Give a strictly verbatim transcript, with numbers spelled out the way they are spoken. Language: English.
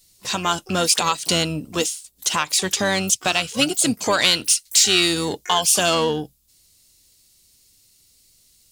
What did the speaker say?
come up most often with tax returns, but I think it's important to also